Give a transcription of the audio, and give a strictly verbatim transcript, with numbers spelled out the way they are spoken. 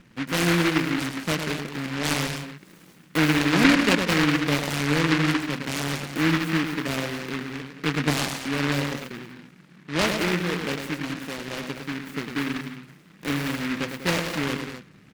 and families and focus on life. And one of the things that I really need to dive into today is, is about your legacy. What is it that you want your legacy to be, and the steps you're